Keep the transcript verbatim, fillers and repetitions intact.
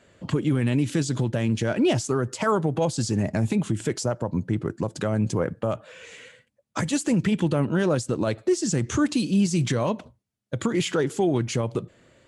put you in any physical danger. And yes, there are terrible bosses in it. And I think if we fix that problem, people would love to go into it. But I just think people don't realize that, like, this is a pretty easy job, a pretty straightforward job that